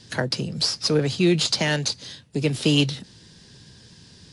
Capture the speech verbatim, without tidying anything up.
our teams. So we have a huge tent. We can feed